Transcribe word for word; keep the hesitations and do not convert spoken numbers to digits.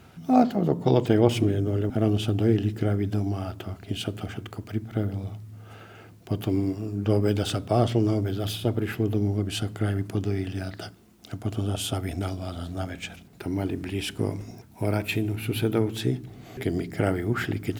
A to okolo tej osmej ráno sa dojili kravy doma a to, kým sa to všetko pripravilo. Potom do obeda sa páslo, na obed zase sa prišlo domov, aby sa kravy podojili a tak. A potom zase sa vyhnalo a zase na večer. Tam mali blízko Horačinu susedovci. Keď mi kravy ušli, keď